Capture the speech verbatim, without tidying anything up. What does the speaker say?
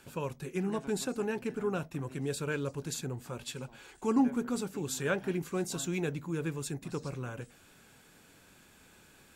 forte e non ho pensato neanche per un attimo che mia sorella potesse non farcela. Qualunque cosa fosse, anche l'influenza suina di cui avevo sentito parlare.